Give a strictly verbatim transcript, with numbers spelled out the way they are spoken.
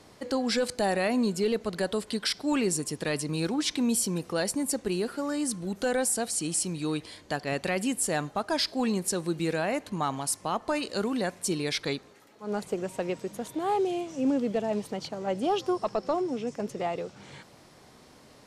Это уже вторая неделя подготовки к школе. За тетрадями и ручками семиклассница приехала из Бутора со всей семьей. Такая традиция. Пока школьница выбирает, мама с папой рулят тележкой. Она всегда советуется с нами, и мы выбираем сначала одежду, а потом уже канцелярию.